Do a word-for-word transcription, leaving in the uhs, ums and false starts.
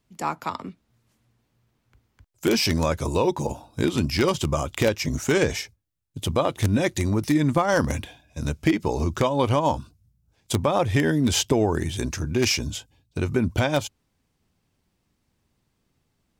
dot com. Fishing like a local isn't just about catching fish. It's about connecting with the environment and the people who call it home. It's about hearing the stories and traditions that have been passed